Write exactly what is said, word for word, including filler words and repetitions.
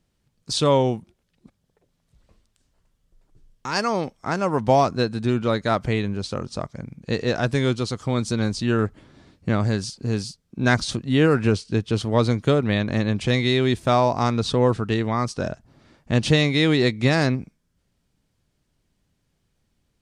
So I don't. I never bought that the dude like got paid and just started sucking. It, it, I think it was just a coincidence. You're, you know, his his next year just it just wasn't good, man. And and Chan-Gailey fell on the sword for Dave Wannstedt, and Chan-Gailey again.